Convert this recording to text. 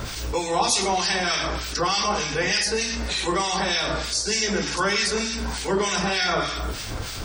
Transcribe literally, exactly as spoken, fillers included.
But we're also going to have drama and dancing. We're going to have singing and praising. We're going to have